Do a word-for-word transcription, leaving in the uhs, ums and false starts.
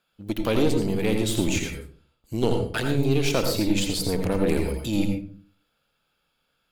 быть полезными в ряде случаев, но они не решат все личностные проблемы и